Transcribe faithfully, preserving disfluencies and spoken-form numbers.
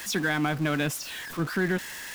Instagram, I've noticed recruiters